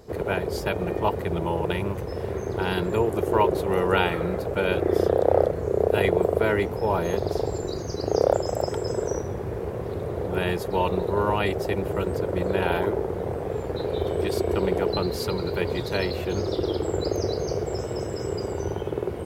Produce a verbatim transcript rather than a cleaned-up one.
About seven o'clock in the morning, and all the frogs were around, but they were very quiet. There's one right in front of me now, just coming up on some of the vegetation.